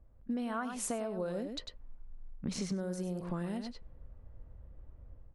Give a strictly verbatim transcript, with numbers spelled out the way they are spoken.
"May I say a word?" Missus Mosey inquired.